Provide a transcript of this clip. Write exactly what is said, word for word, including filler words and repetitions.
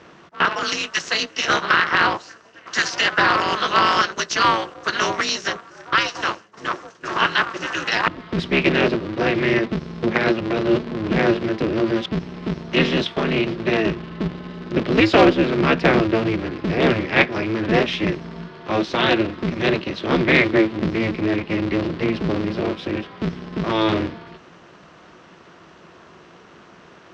I will leave the safety of my house to step out on the lawn with y'all for no reason. I ain't, no, no, no, I'm not gonna do that. Speaking as a black man who has a brother who has mental illness, it's just funny that the police officers in my town don't even, they don't even act like none of that shit outside of Connecticut. So I'm very grateful to be in Connecticut and deal with these police officers. Um,